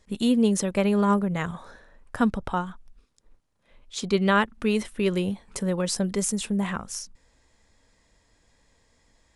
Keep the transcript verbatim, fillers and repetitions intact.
The evenings are getting longer now. Come, Papa." She did not breathe freely till they were some distance from the house.